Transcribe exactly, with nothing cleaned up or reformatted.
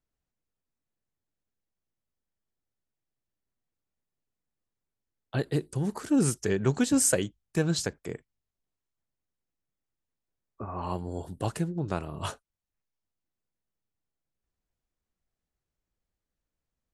あれ、え、トム・クルーズってろくじゅっさいいってましたっけ？ああー、もう化け物だな。